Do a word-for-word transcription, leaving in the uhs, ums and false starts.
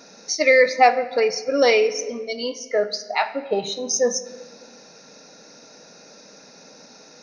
Capacitors have replaced relays in many scopes of application since